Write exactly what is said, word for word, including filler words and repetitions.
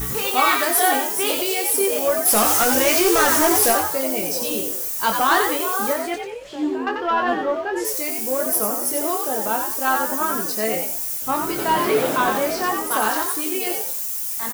हम दसवीं CBSE board सँ अंग्रेजी माध्यम सँ केने छी आ बारहवीं यद्यपि सरकार द्वारा लोकल स्टेट बोर्ड सँ सेहो करबाक प्रावधान छै। हम पिताजी आदेशानुसार सीबीएसई